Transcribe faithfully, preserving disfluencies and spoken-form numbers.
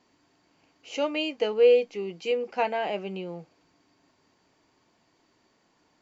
show me the way to Gymkhana Avenue